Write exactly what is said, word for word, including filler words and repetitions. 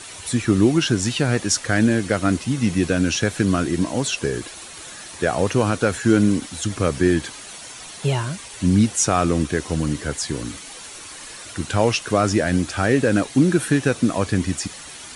Psychologische Sicherheit ist keine Garantie, die dir deine Chefin mal eben ausstellt. Der Autor hat dafür ein super Bild. Ja. Die Mietzahlung der Kommunikation. Du tauschst quasi einen Teil deiner ungefilterten Authentizität